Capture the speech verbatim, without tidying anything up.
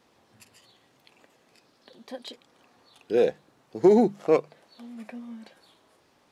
Don't touch it. Yeah. Ooh. Oh. Oh my god.